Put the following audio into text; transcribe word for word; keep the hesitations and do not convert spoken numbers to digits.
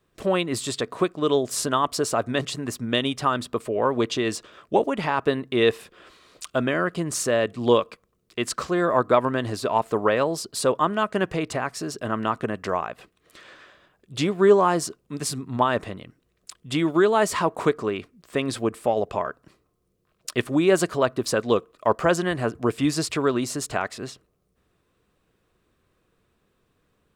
point is just a quick little synopsis. I've mentioned this many times before, which is what would happen if Americans said, look, it's clear our government is off the rails, so I'm not going to pay taxes and I'm not going to drive. Do you realize, this is my opinion, do you realize how quickly things would fall apart? If we as a collective said, look, our president has, refuses to release his taxes,